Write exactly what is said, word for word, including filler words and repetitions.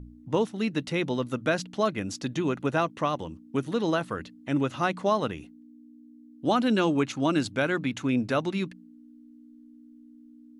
Both lead the table of the best plugins to do it without problem, with little effort, and with high quality. Want to know which one is better between W P